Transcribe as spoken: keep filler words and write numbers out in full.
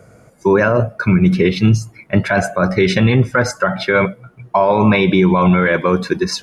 Fuel, communications, and transportation infrastructure all may be vulnerable to disruption.